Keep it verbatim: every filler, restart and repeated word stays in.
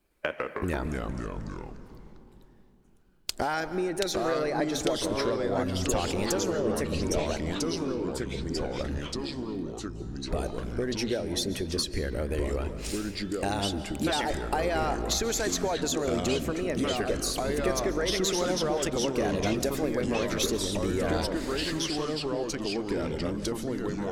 Yeah. yeah. Uh, I mean, it doesn't really. Uh, I just watched the trailer when I'm talking. It doesn't really tickle me all that much. It doesn't really tickle me all that much. It doesn't really tickle me all that much. But where did you go? You seem to have disappeared. Oh, there you are. Where did you go? Um, you seem to have disappeared. Yeah, I, I, uh, Suicide Squad doesn't really do it for me. I mean, if it gets, if it gets good ratings or whatever, I'll take a look at it. I'm definitely way more interested in the. Uh, if it gets good ratings or whatever, I'll take a look at it. I'm definitely way more.